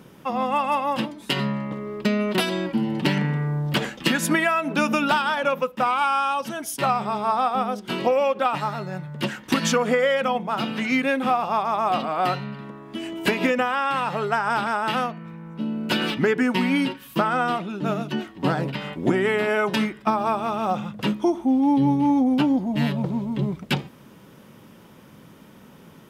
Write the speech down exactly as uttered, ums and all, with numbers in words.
Kiss me under the light of a thousand stars. Oh, darling, put your head on my beating heart. Thinking out loud, maybe we found love right where we are. Ooh.